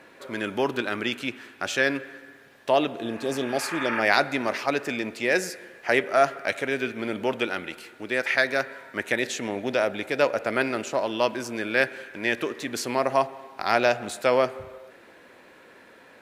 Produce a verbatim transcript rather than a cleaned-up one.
من البورد الامريكي عشان طالب الامتياز المصري لما يعدي مرحله الامتياز هيبقى اكريديتد من البورد الامريكي، وديت حاجه ما كانتش موجوده قبل كده، واتمنى ان شاء الله باذن الله ان هي تؤتي بثمارها على مستوى